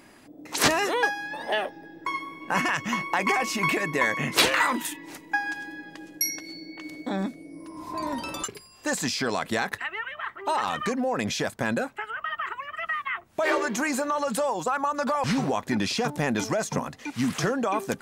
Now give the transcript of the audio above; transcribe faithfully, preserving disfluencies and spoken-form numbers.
I got you good there. Ouch! This is Sherlock Yak. Ah, good morning, Chef Panda. By all the trees and all the souls, I'm on the go. You walked into Chef Panda's restaurant. You turned off the